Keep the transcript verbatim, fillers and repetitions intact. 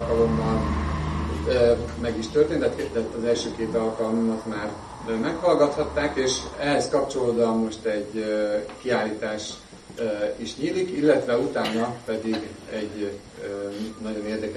alkalommal meg is történt, tehát az első két alkalmat már meghallgathatták, és ehhez kapcsolódóan most egy kiállítás is nyílik, illetve utána pedig egy nagyon érdekes